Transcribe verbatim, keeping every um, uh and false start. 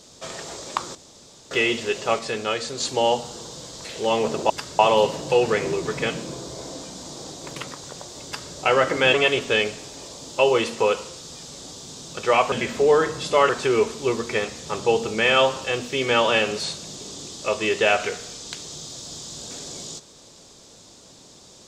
Gauge that tucks in nice and small, along with a bottle of O-ring lubricant. I recommend anything, always put a dropper before start or two of lubricant on both the male and female ends of the adapter.